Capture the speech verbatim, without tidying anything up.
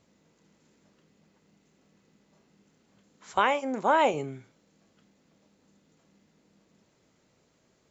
fine whine